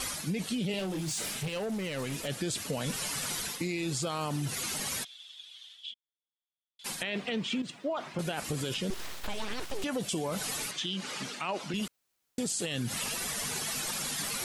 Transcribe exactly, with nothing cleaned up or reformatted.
Nikki Haley's Hail Mary at this point is, um, and and she's fought for that position. I have to give it to her. She outbeat this and